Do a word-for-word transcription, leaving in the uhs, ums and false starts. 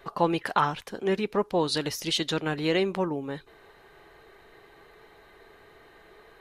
La Comic Art ne ripropose le strisce giornaliere in volume.